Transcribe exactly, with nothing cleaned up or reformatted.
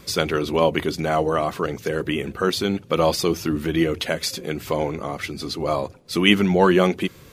center as well, because now we're offering therapy in person, but also through video, text, and phone options as well. So even more young people